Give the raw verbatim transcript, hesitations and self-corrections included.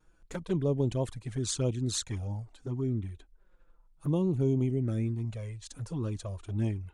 Captain Blood went off to give his surgeon's skill to the wounded, among whom he remained engaged until late afternoon.